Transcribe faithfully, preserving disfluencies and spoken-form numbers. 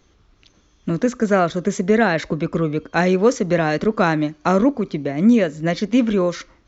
Ну ты сказала, что ты собираешь кубик Рубик, а его собирают руками, а рук у тебя нет, значит и врешь.